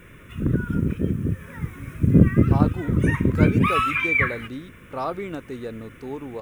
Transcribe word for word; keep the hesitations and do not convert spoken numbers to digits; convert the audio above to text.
ಹಾಗೂ ಕಲಿತ ವಿದ್ಯೆಗಳಲ್ಲಿ ಪ್ರಾವೀಣತೆಯನ್ನು ತೋರುವ